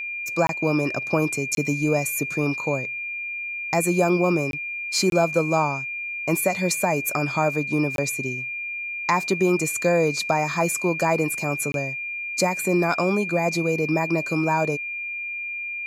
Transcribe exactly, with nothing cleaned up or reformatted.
Black woman appointed to the U S Supreme Court. As a young woman, she loved the law and set her sights on Harvard University. After being discouraged by a high school guidance counselor, Jackson not only graduated magna cum laude